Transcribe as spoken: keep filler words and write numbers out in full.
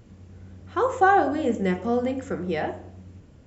how far away is Nepal Link from here